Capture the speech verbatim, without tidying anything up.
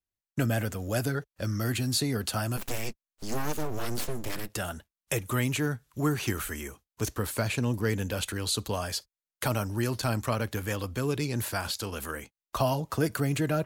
No matter the weather, emergency, or time of day, you're the ones who get it done. At Grainger, we're here for you with professional-grade industrial supplies. Count on real-time product availability and fast delivery. Call, click Grainger dot